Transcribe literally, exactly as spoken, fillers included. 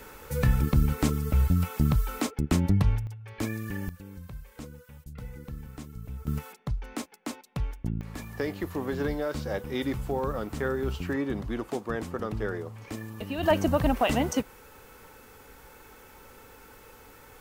Thank you for visiting us at eighty-four Ontario Street in beautiful Brantford, Ontario. If you would like to book an appointment to